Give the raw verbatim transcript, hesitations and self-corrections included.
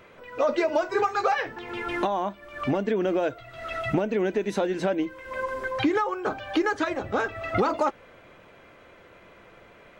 के मन्त्री बन्न गए? अँ मन्त्री हुन गयो। मन्त्री हुन त्यति सजिलो छ नि? किन हुन्न? किन छैन? उहाँ